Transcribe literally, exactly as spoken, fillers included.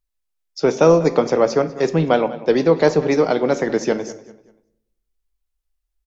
Su estado de conservación es muy malo, debido a que ha sufrido algunas agresiones.